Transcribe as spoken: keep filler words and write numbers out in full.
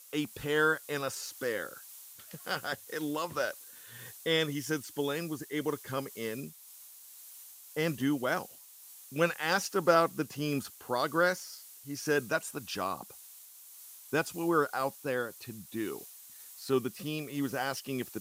a pair, and a spare. I love that. And he said Spillane was able to come in and do well. When asked about the team's progress, he said, that's the job. That's what we're out there to do. So the team, he was asking if the